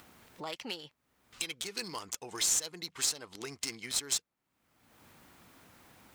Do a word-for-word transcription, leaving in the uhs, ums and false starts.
Like me. In a given month, over seventy percent of LinkedIn users